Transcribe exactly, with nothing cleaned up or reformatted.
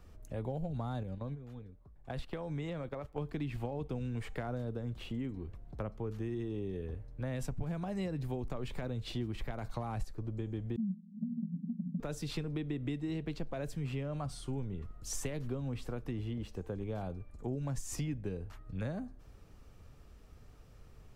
É igual o Romário, é um nome único. Acho que é o mesmo, aquela porra que eles voltam uns caras da antigo pra poder... Né, essa porra é maneira de voltar os caras antigos, os caras clássicos do B B B. Tá assistindo o B B B, de repente aparece um Jean Massumi, cegão estrategista, tá ligado? Ou uma Cida, né?